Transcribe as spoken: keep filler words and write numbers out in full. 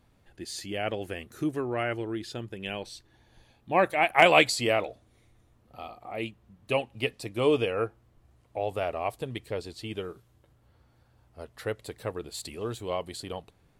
the Seattle-Vancouver rivalry, something else. Mark, I, I like Seattle. Uh, I don't get to go there all that often because it's either a trip to cover the Steelers, who obviously don't